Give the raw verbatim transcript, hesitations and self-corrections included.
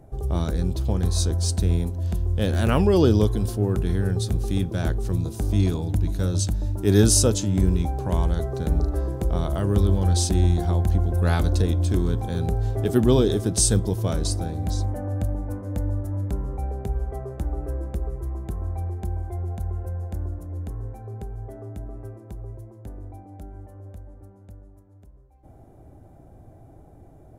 uh, in twenty sixteen. And, and I'm really looking forward to hearing some feedback from the field, because it is such a unique product, and uh, I really want to see how people gravitate to it, and if it really, if it simplifies things.